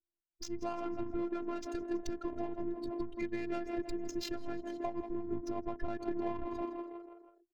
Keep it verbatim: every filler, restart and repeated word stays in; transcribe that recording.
Sie waren am Bürgermeister Winter geworden und die Wähler hätten Sicherheit, Sauberkeit und Ordnung.